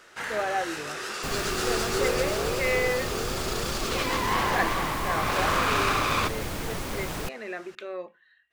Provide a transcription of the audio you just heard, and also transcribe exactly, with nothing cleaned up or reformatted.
toda la vida. Yo no sé qué es, en el ámbito